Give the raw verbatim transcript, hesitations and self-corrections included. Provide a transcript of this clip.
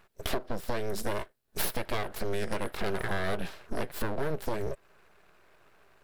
a couple things that stick out to me that are kind of odd. Like, for one thing,